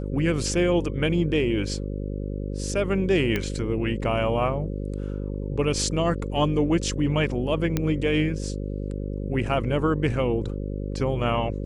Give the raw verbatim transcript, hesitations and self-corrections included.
We have sailed many days, seven days to the week I allow, but a snark on the which we might lovingly gaze, we have never beheld till now.